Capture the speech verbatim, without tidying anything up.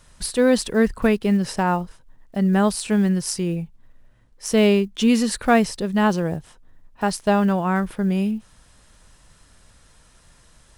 Stirrest earthquake in the south, and maelstrom in the sea. Say, Jesus Christ of Nazareth, hast thou no arm for me?